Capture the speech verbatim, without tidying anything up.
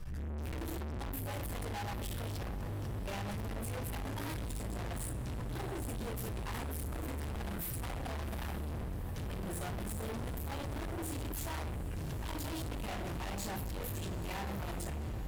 Besonders